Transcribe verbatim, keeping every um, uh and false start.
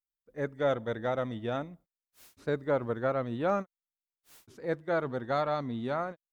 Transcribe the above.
Edgar Vergara Millán. Edgar Vergara Millán. Edgar Vergara Millán.